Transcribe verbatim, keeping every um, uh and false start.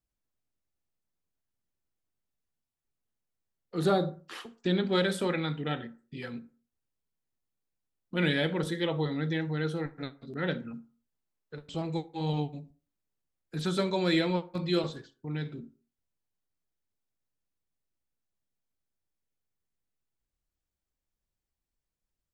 O sea, tiene poderes sobrenaturales, digamos. Bueno, ya de por sí que los Pokémon tienen poderes sobrenaturales, ¿no? Esos son como, esos son como, digamos, dioses, ponle tú.